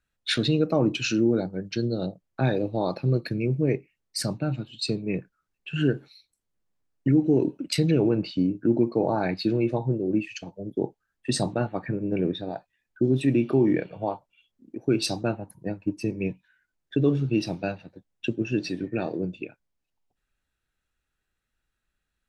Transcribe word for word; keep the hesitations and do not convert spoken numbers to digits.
首先一个道理就是，如果两个人真的爱的话，他们肯定会想办法去见面。就是如果签证有问题，如果够爱，其中一方会努力去找工作，去想办法看能不能留下来。如果距离够远的话，会想办法怎么样可以见面，这都是可以想办法的，这不是解决不了的问题啊。